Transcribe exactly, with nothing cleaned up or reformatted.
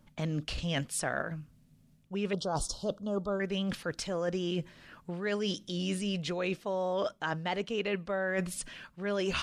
and cancer. We've addressed hypnobirthing, fertility, really easy, joyful, uh, medicated births, really